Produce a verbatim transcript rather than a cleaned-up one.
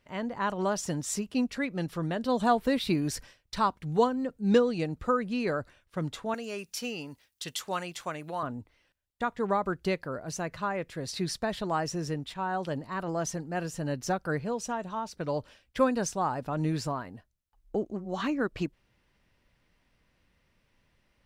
and adolescents seeking treatment for mental health issues topped one million per year from twenty eighteen to twenty twenty-one. Doctor Robert Dicker, a psychiatrist who specializes in child and adolescent medicine at Zucker Hillside Hospital, joined us live on Newsline. Why are people